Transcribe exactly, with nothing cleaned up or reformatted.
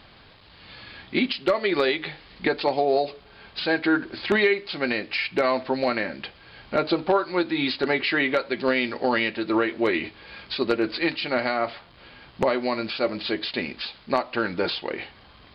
Each dummy leg gets a hole centered three eighths of an inch down from one end. Now it's important with these to make sure you got the grain oriented the right way, so that it's inch and a half by one and seven sixteenths, not turned this way.